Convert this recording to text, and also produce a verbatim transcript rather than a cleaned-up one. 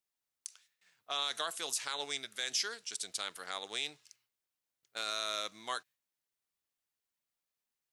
Uh, Garfield's Halloween Adventure, just in time for Halloween. Uh, Mark